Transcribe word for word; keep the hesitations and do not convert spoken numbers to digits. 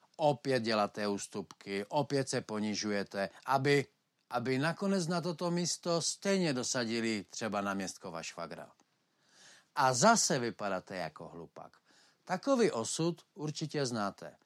opět děláte ústupky, opět se ponižujete, aby, aby nakonec na toto místo stejně dosadili třeba náměstkova švagra. A zase vypadáte jako hlupák. Takový osud určitě znáte.